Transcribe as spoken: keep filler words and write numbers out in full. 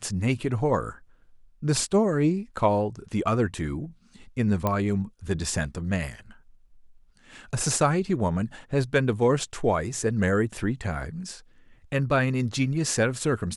naked horror. The story, called The Other Two, in the volume The Descent of Man. A society woman has been divorced twice and married three times, and by an ingenious set of circumstances,